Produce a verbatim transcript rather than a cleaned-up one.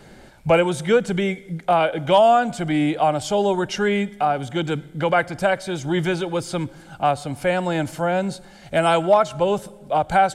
But it was good to be uh, gone, to be on a solo retreat. Uh, it was good to go back to Texas, revisit with some uh, some family and friends. And I watched both uh, pastors